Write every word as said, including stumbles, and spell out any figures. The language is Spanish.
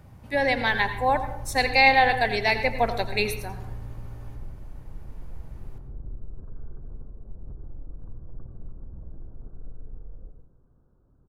de Manacor, cerca de la localidad de Portocristo.